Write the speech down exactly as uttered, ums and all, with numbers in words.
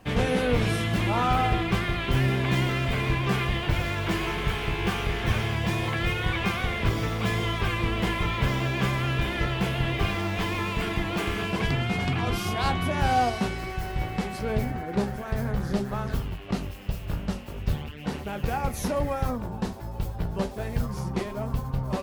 Mapped out so well, but things get up a